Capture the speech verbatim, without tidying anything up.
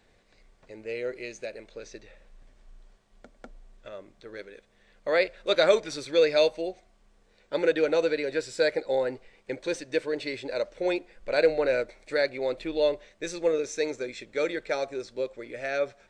And there is that implicit um, derivative. All right. Look, I hope this was really helpful. I'm going to do another video in just a second on implicit differentiation at a point, but I didn't want to drag you on too long. This is one of those things that you should go to your calculus book where you have